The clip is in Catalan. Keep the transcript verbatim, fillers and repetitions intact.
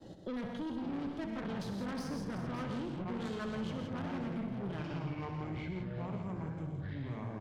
L'equip lluita per les places de podi durant la major part de la temporada. La major part de la temporada.